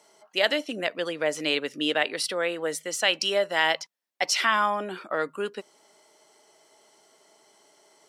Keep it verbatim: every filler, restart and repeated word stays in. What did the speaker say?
The other thing that really resonated with me about your story was this idea that a town or a group of